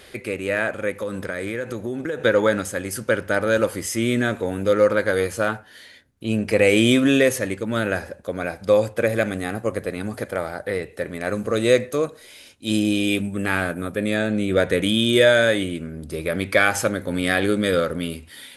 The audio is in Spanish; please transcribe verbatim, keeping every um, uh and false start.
Quería recontrair a tu cumple, pero bueno, salí súper tarde de la oficina con un dolor de cabeza increíble. Salí como a las, como a las dos, tres de la mañana porque teníamos que trabajar, eh, terminar un proyecto y nada, no tenía ni batería y llegué a mi casa, me comí algo y me dormí.